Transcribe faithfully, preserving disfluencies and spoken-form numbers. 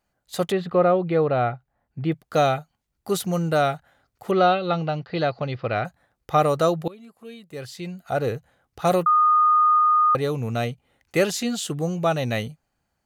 छत्तीसगढ़आव गेवरा, दीपका, कुसमुंडा खुला लांदां खैला खनिफोरा भारतआव बयनिख्रुइ देरसिन आरो भारतनि गेजेरारियाव नुनाय देरसिन सुबुं बानायनाय।